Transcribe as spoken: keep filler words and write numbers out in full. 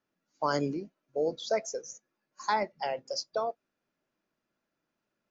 Finally, both sexes hide at the top.